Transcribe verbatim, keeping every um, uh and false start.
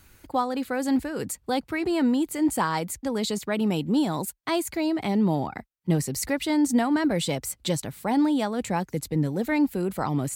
quality frozen foods like premium meats and sides, delicious ready-made meals, ice cream, and more. No subscriptions, no memberships, just a friendly yellow truck that's been delivering food for almost